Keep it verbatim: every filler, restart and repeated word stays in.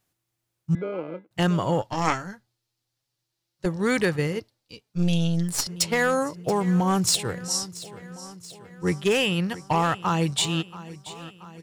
M O R. The root of it means terror or monstrous. Regain, R I G